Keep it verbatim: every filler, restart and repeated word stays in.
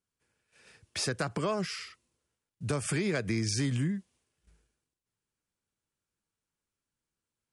Puis cette approche d'offrir à des élus